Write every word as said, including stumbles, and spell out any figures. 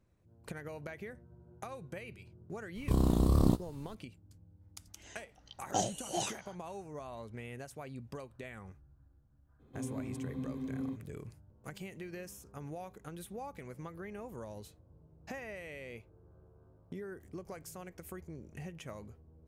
Can I go back here? Oh, baby. What are you? Little monkey. Hey, I heard you talking crap on my overalls, man. That's why you broke down. That's why he straight broke down, dude. I can't do this. I'm walk. I'm just walking with my green overalls. Hey, you look like Sonic the freaking Hedgehog.